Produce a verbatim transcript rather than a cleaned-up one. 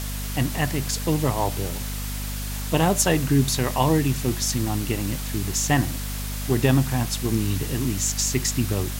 an ethics overhaul bill. But outside groups are already focusing on getting it through the Senate, where Democrats will need at least sixty votes.